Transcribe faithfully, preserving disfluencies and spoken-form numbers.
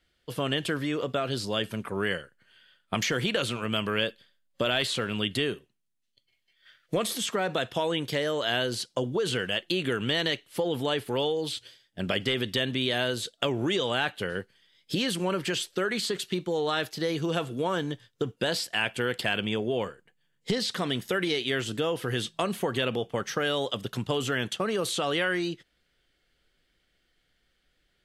telephone interview about his life and career. I'm sure he doesn't remember it, but I certainly do. Once described by Pauline Kael as a wizard at eager, manic, full-of-life roles, and by David Denby as a real actor, he is one of just thirty-six people alive today who have won the Best Actor Academy Award. His coming thirty-eight years ago for his unforgettable portrayal of the composer Antonio Salieri